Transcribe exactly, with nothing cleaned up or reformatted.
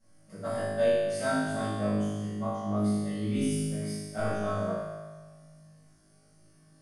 seda täis seadusandja otsuseid maksumaksjate juristideks ja arusaadavalt.